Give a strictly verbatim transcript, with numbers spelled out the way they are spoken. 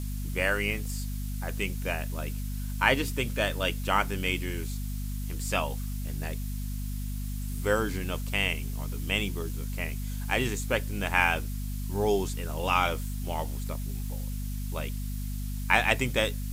variants. I think that, like, I just think that, like, Jonathan Majors himself and that version of Kang, or the many versions of Kang, I just expect him to have roles in a lot of Marvel stuff moving forward. Like, I, I think that